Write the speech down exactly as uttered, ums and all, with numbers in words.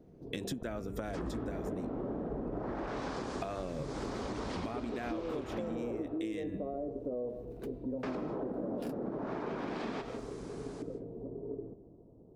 in two thousand five and two thousand eight. Uh, Bobby Dow coached the year in.